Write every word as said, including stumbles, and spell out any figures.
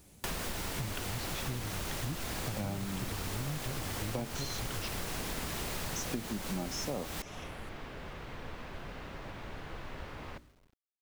Um, but speaking for myself,